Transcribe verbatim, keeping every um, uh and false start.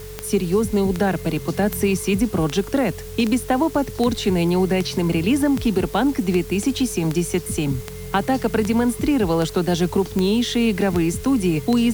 Серьезный удар по репутации си ди Projekt Red, и без того подпорченной неудачным релизом Cyberpunk две тысячи семьдесят семь. Атака продемонстрировала, что даже крупнейшие игровые студии уязвимы